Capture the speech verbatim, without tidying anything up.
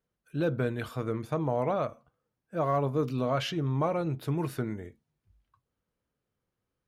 Laban ixdem tameɣra, iɣeṛṛeḍ-d lɣaci meṛṛa n tmurt-nni.